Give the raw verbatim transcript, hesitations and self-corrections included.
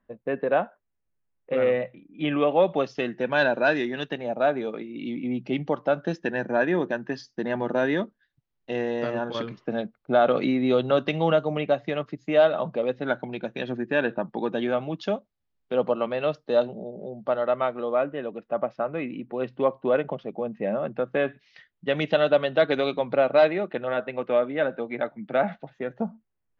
etcétera. Claro. Eh, y luego, pues el tema de la radio. Yo no tenía radio y, y, y qué importante es tener radio, porque antes teníamos radio, eh, Tal a no ser que cual. tener, claro. Y digo, no tengo una comunicación oficial, aunque a veces las comunicaciones oficiales tampoco te ayudan mucho, pero por lo menos te dan un, un panorama global de lo que está pasando y, y puedes tú actuar en consecuencia, ¿no? Entonces, ya me hice la nota mental que tengo que comprar radio, que no la tengo todavía, la tengo que ir a comprar, por cierto.